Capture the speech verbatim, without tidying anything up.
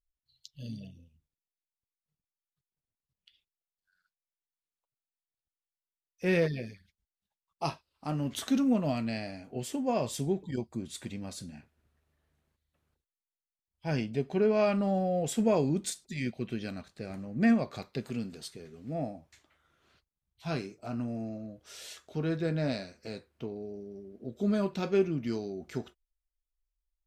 ええ、ええ。あ、あの、作るものはね、お蕎麦はすごくよく作りますね。はい。で、これは、あの、蕎麦を打つっていうことじゃなくて、あの、麺は買ってくるんですけれども、はい。あの、これでね、えっと、お米を食べる量を極